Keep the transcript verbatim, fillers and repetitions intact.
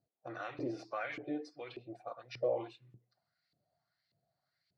Anhand dieses Beispiels wollte ich Ihnen veranschaulichen,